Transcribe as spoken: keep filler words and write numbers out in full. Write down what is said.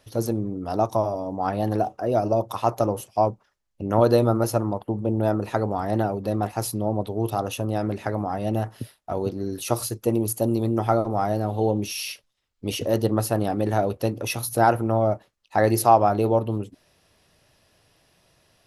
مش لازم علاقة معينة، لا أي علاقة حتى لو صحاب. إن هو دايما مثلا مطلوب منه يعمل حاجة معينة، أو دايما حاسس إن هو مضغوط علشان يعمل حاجة معينة، أو الشخص التاني مستني منه حاجة معينة وهو مش مش قادر مثلا يعملها، أو التاني الشخص التاني عارف إن هو الحاجة دي صعبة عليه برضه، مش